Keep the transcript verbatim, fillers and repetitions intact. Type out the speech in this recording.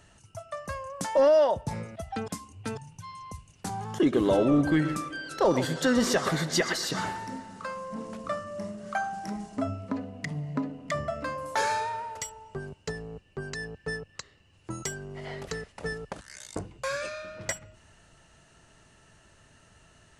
哦，这个老乌龟到底是真虾还是假虾？